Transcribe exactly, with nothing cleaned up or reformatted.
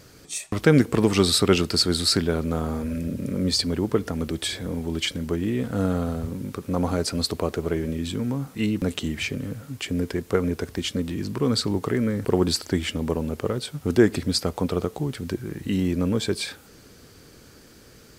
Противник продовжує зосереджувати свої зусилля на місті Маріуполь, там ідуть вуличні бої, намагається наступати в районі Ізюма і на Київщині, чинити певні тактичні дії. Збройні сили України проводять стратегічну оборонну операцію, в деяких містах контратакують і наносять